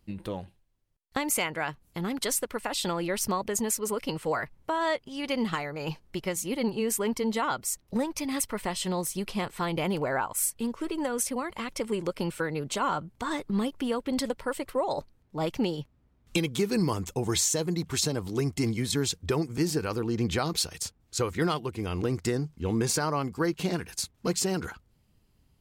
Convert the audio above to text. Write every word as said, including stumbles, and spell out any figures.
I'm Sandra, and I'm just the professional your small business was looking for. But you didn't hire me because you didn't use LinkedIn Jobs. LinkedIn has professionals you can't find anywhere else, including those who aren't actively looking for a new job, but might be open to the perfect role, like me. In a given month, over seventy percent of LinkedIn users don't visit other leading job sites. So if you're not looking on LinkedIn, you'll miss out on great candidates, like Sandra.